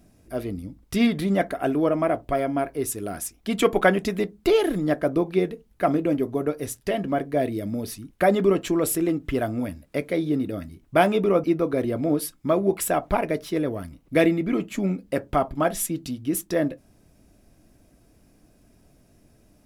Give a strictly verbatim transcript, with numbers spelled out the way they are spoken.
Avenue, tidri nyaka aluora mar apaya mar Eselasi. Kichopo kanyo tidhi tir nyaka dhoged kama idonjo godo e stand mar gari ya Mosi. Kanyo ibiro chulo siling piero ang'wen eka yien idonji. Bang'e ibiro idho gari ya Mos mawuok saa apar gachiel e wang'e. Gari ni biro chung' e pap mar City gi stand